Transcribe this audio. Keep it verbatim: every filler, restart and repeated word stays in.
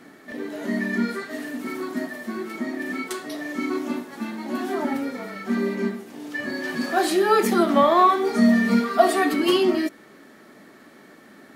Bonjour tout le monde. Aujourd'hui, nous